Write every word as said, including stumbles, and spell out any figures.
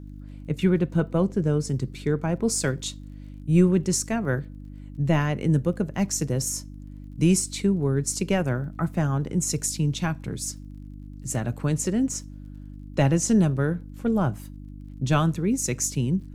If you were to put both of those into pure Bible search, you would discover that in the book of Exodus, these two words together are found in sixteen chapters. Is that a coincidence? That is the number for love. John three sixteen